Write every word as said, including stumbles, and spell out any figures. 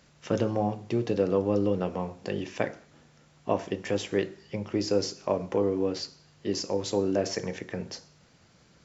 Furthermore, due to the lower loan amount, the effect of interest rate increases on borrowers is also less significant